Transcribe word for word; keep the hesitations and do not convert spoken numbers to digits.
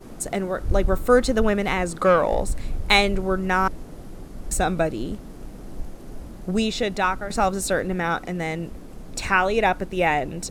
and we're like refer to the women as girls and we're not somebody, we should dock ourselves a certain amount and then tally it up at the end